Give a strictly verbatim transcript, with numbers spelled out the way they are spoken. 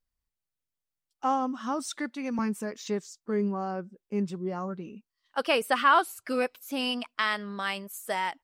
Um, how scripting and mindset shifts bring love into reality? Okay, so how scripting and mindset